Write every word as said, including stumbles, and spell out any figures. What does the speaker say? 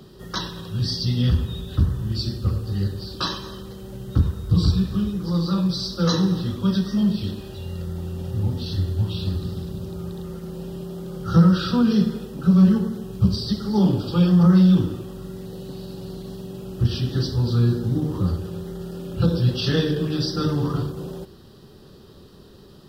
На стене висит портрет. По слепым глазам старухи ходят мухи. Мухи, мухи. Хорошо ли, говорю, под стеклом в твоем раю? По щеке сползает муха. Отвечает мне старуха.